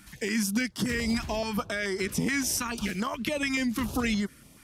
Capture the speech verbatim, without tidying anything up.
is the king of A. It's his site. You're not getting him for free. You